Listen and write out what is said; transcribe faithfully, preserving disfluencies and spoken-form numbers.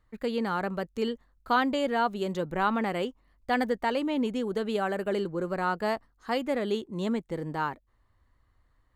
வாழ்க்கையின் ஆரம்பத்தில், காண்டே ராவ் என்ற பிராமணரை தனது தலைமை நிதி உதவியாளர்களில் ஒருவராக ஹைதர் அலி நியமித்திருந்தார்.